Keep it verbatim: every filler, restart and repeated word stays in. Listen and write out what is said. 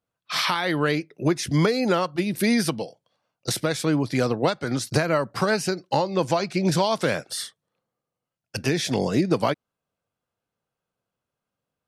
high rate, which may not be feasible, especially with the other weapons that are present on the Vikings offense. Additionally, the Vikings